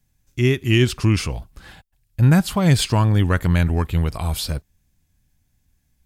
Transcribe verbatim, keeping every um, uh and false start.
It is crucial. And that's why I strongly recommend working with Offset.